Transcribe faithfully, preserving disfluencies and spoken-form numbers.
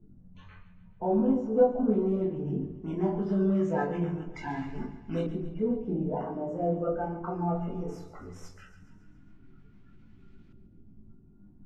omwezi gwa kkumi n'ebiri n'ennaku z'omwezi abiri mu ttaano mwe tujjuukirira amazaalibwa ga Mukama waffe Yesu Kristo.